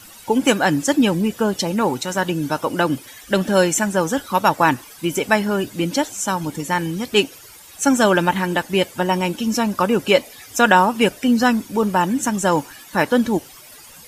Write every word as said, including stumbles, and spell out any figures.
cũng tiềm ẩn rất nhiều nguy cơ cháy nổ cho gia đình và cộng đồng. Đồng thời, xăng dầu rất khó bảo quản vì dễ bay hơi, biến chất sau một thời gian nhất định. Xăng dầu là mặt hàng đặc biệt và là ngành kinh doanh có điều kiện. Do đó, việc kinh doanh, buôn bán xăng dầu phải tuân thủ